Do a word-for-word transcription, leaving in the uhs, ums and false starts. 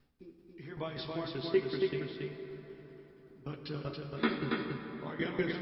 hereby swears a secrecy, but uh, I got